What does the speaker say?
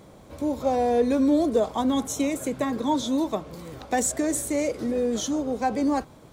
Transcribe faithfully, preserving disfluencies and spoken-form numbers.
Pour euh, le monde en entier, c'est un grand jour parce que c'est le jour où Rabbeinu